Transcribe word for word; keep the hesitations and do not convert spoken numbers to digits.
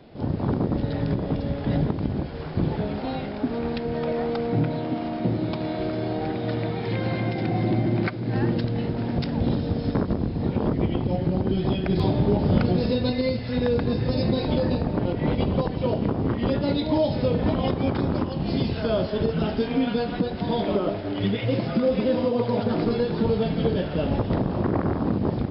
Deuxième année, c'est le spectacle Philippe Portion. Il est dans les courses quarante-deux quarante-six sur des passes de une vingt-cinq trente. Il exploserait son record personnel sur le vingt kilomètres.